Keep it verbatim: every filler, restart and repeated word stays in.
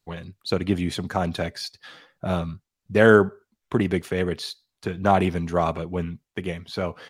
win. So to give you some context, um, they're pretty big favorites to not even draw, but win the game. So